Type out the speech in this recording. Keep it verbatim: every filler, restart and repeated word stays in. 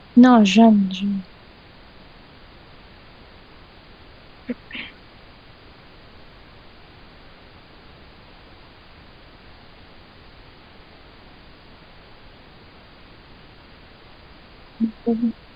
Non, jeune, jeune.